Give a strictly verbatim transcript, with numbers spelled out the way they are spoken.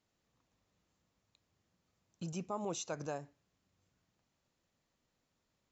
иди помочь тогда